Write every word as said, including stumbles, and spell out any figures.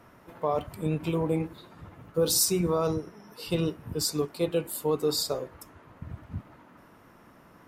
Park, including Percival Hill, is located further south.